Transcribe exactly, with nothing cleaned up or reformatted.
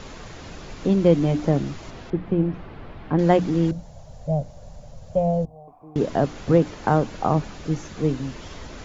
in the near term. It seems unlikely that there will be a breakout of this range.